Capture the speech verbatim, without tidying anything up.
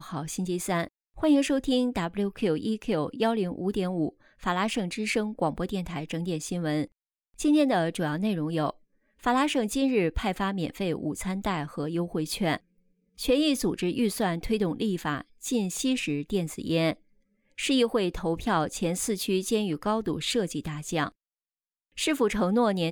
好星期三，欢迎收听 W Q E Q 一零五点五 法拉盛之声广播电台整点新闻。今天的主要内容有：法拉盛今日派发免费午餐袋和优惠券；权益组织预算推动立法禁吸食电子烟；市议会投票前四区监狱高度设计大降；市府承诺年